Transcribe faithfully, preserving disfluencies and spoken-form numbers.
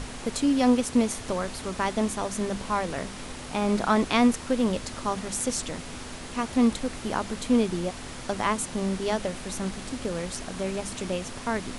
The two youngest Miss Thorpes were by themselves in the parlor, and on Anne's quitting it to call her sister, Catherine took the opportunity of asking the other for some particulars of their yesterday's party.